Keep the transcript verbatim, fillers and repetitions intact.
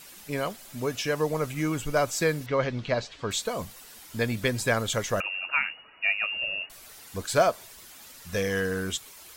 You know, whichever one of you is without sin, go ahead and cast the first stone. Then he bends down and starts writing. Looks up. There's